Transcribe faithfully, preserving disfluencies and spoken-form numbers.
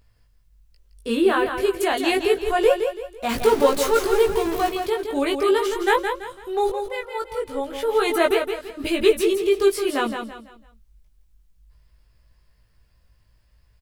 এই আর্থিক জালিয়াতির ফলে এত বছর ধরে কোম্পানিটার গড়ে তোলা সুনাম মুহূর্তের মধ্যে ধ্বংস হয়ে যাবে ভেবে চিন্তিত ছিলাম।